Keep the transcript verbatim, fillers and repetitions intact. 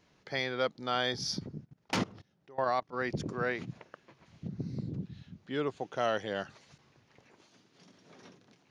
painted up nice. Door operates great. Beautiful car here.